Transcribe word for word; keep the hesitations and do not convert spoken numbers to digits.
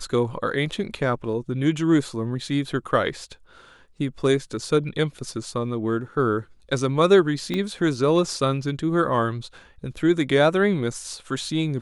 Damascus, our ancient capital, the New Jerusalem, receives her Christ. He placed a sudden emphasis on the word her. As a mother receives her zealous sons into her arms, and through the gathering mists, foreseeing the